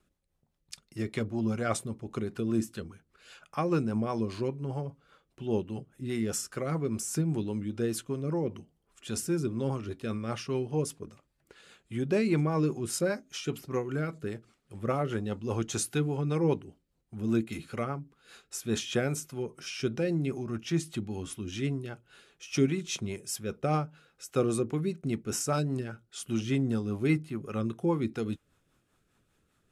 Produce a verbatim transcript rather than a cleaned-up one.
яке було рясно покрите листями, але не мало жодного плоду, є яскравим символом юдейського народу в часи земного життя нашого Господа. Юдеї мали усе, щоб справляти враження благочестивого народу: великий храм, священство, щоденні урочисті богослужіння, щорічні свята, старозаповітні писання, служіння левитів, ранкові та вечірні